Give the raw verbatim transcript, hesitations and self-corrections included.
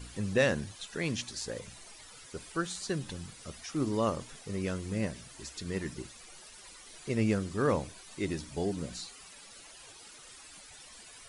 And then, strange to say, the first symptom of true love in a young man is timidity. In a young girl, it is boldness.